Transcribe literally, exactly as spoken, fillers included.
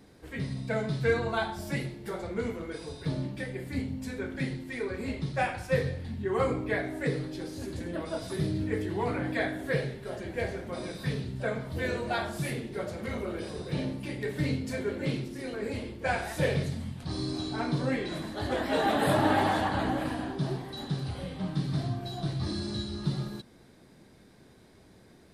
Feet don't fill that seat, gotta move a little bit. Get your feet to the beat, feel the heat, that's it. You won't get fit just sitting on the seat. If you wanna get fit, gotta get up on your feet. Don't fill that seat, gotta move a little bit. Get your feet to the beat, feel the heat, that's it. And breathe.